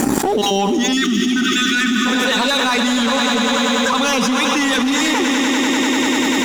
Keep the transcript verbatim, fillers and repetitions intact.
โอ้พี่ทำยังไงดีทำไงชีวิตดีอะพี่